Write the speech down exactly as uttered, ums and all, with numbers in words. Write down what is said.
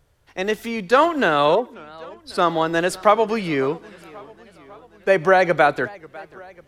And if you don't know someone, then it's probably you. They brag about their